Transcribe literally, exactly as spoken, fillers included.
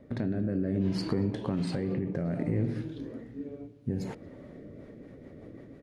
Another line is going to coincide with our F. Yes.